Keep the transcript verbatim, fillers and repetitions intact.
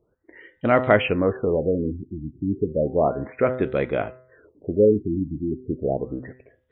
In our parsha, Moshe Rabbeinu is appointed by God, instructed by God, to go to lead the Jewish people out of Egypt.